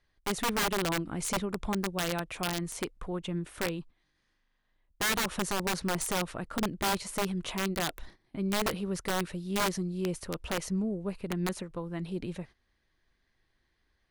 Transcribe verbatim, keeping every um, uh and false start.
As we rode along, I settled upon the way I'd try and set poor Jim free. Bad off as I was myself, I couldn't bear to see him chained up, and knew that he was going for years and years to a place more wicked and miserable than he'd ever.